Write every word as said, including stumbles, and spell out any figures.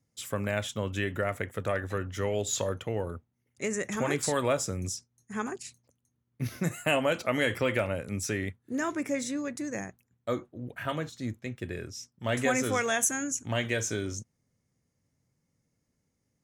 from National Geographic photographer Joel Sartor. Is it how twenty-four much? Lessons. How much? How much? I'm going to click on it and see. No, because you would do that. Oh, how much do you think it is? My guess is twenty-four lessons? My guess is